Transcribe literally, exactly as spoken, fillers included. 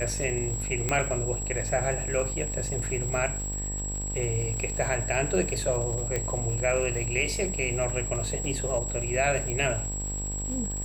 Te hacen firmar, cuando vos ingresás a las logias, te hacen firmar eh, que estás al tanto de que sos excomulgado de la iglesia, que no reconoces ni sus autoridades ni nada.